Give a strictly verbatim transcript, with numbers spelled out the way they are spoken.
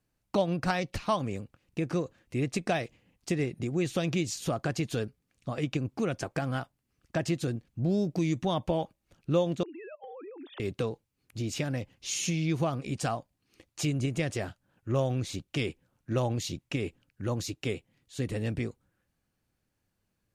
公开透明，结果伫即届即个立委选举刷到即阵，哦，已经过了十天啊，到即阵无规半步，拢做地道，而且呢虚晃一招，真真正正拢是假，拢是假，拢是假，所以听众朋友。